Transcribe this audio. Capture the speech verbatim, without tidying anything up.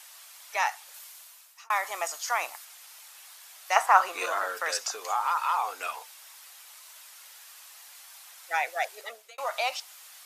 got hired him as a trainer. That's how he knew yeah, him in the first place. Yeah, I heard that too. I, I, I don't know. Right, right. I mean, they were actually